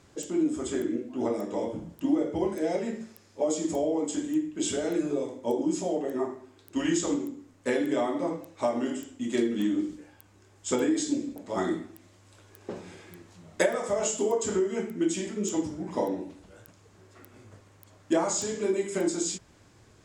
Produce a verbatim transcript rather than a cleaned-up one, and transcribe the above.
Spil en fortælling, du har lagt op. Du er bundærlig, også i forhold til de besværligheder og udfordringer, du ligesom alle vi andre har mødt igennem livet. Så læs den, drenge. Allerførst stort tillykke med titlen som fuglekonge. Jeg har simpelthen ikke fantasi